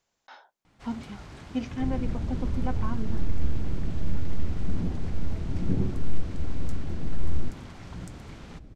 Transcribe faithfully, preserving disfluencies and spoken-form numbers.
Oddio, il cane ha riportato qui la palla.